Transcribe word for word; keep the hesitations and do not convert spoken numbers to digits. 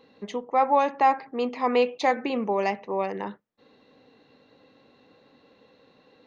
csukva voltak, mintha még csak bimbó lett volna.